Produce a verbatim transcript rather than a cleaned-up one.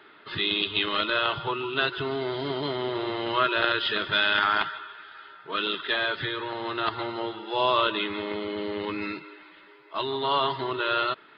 فيه ولا خلة ولا شفاعة والكافرون هم الظالمون. الله لا